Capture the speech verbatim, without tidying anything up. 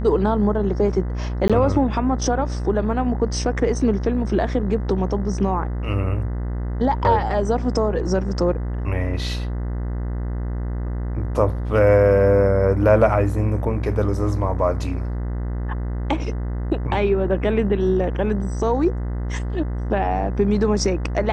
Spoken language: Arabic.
قلناها المرة اللي فاتت، اللي هو اسمه محمد شرف، ولما انا ما كنتش فاكرة اسم الفيلم وفي الاخر جبته مطب صناعي. مم. لا طيب آه، ظرف طارق ظرف طارق. ماشي. طب آه، لا لا عايزين نكون كده لزاز مع بعضينا. ايوه ده خالد ال... خالد الصاوي ف- في ميدو مشاكل.